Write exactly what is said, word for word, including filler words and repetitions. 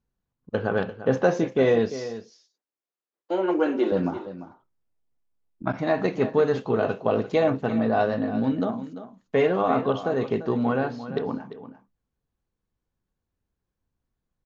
Pues a ver, esta sí que es un buen dilema. Imagínate que puedes curar cualquier enfermedad en el mundo, pero a costa de que tú mueras de una.